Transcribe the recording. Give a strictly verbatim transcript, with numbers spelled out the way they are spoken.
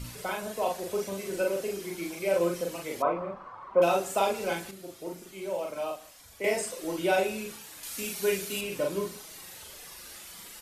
fans हैं तो आपको खुश होने की जरूरत है क्योंकि टीम इंडिया रोहित शर्मा के भाई में फिलहाल सारी रैंकिंग को छोड़ चुकी है और test, ODI, T twenty, W